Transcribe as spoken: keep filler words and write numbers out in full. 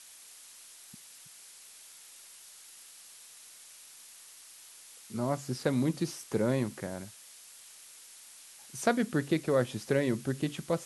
Nossa, isso é muito estranho, cara. Sabe por que que eu acho estranho? Porque, tipo